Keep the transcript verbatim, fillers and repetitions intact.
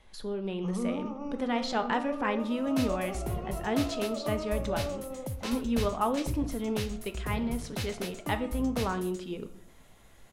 will remain the same, but that I shall ever find you and yours as unchanged as your dwelling, and that you will always consider me with the kindness which has made everything belonging to you.